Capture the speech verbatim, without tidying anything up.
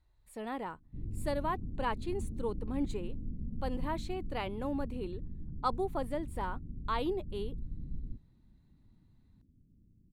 असणारा सर्वात प्राचीन स्रोत म्हणजे पंधराशे त्र्याण्णऊ मधील अबू फझलचा आईन ए